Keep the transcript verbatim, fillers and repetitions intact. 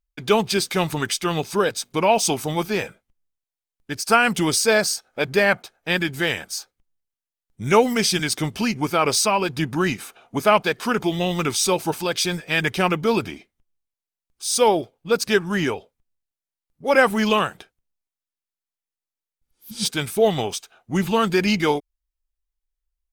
don't just come from external threats, but also from within. It's time to assess, adapt, and advance. No mission is complete without a solid debrief, without that critical moment of self-reflection and accountability. So, let's get real. What have we learned? First and foremost, we've learned that ego